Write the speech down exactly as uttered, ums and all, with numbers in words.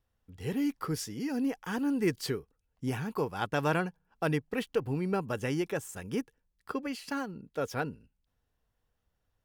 धेरै खुसी अनि आनन्दित छु, यहाँको वातावरण अनि पृष्ठभूमिमा बजाइएका सङ्गीत खुबै शान्त छन्।